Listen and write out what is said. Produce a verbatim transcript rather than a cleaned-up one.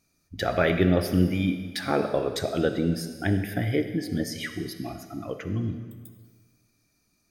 Dabei genossen die Talorte allerdings ein verhältnismäßig hohes Maß an Autonomie.